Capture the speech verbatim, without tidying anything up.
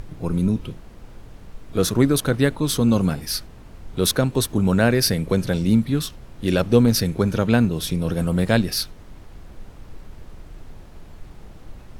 por minuto. Los ruidos cardíacos son normales. Los campos pulmonares se encuentran limpios y el abdomen se encuentra blando, sin organomegalias.